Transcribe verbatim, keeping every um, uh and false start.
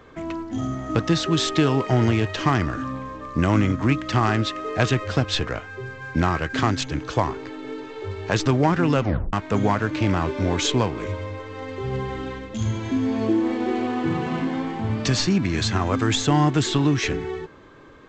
But this was still only a timer, known in Greek times as a clepsydra, not a constant clock. As the water level dropped, the water came out more slowly. Ctesibius, however, saw the solution.